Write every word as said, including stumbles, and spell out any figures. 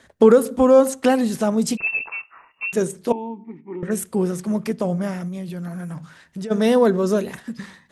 Puros, puros, claro, yo estaba muy chiquita, entonces todo, pues, puras excusas, como que todo me da miedo. Yo, no, no, no, yo me devuelvo sola.